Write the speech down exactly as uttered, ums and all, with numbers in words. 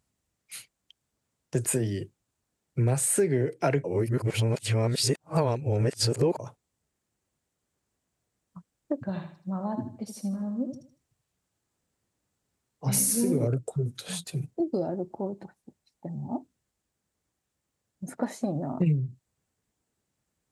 で、次、まっすぐ歩くを行くその極みして、歯はもうめっちゃどうか。まっすぐ回ってしまうまっすぐ歩こうとしても。まっすぐ歩こうとしても難しいな。うん。